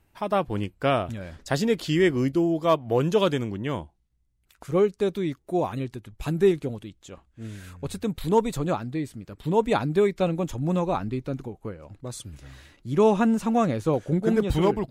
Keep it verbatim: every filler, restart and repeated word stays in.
하다 보니까 네. 자신의 기획 의도가 먼저가 되는군요. 그럴 때도 있고 아닐 때도 반대일 경우도 있죠. 음. 어쨌든 분업이 전혀 안 되어 있습니다. 분업이 안 되어 있다는 건 전문화가 안 되어 있다는 거예요. 맞습니다. 이러한 상황에서 공공예술 근데 분업을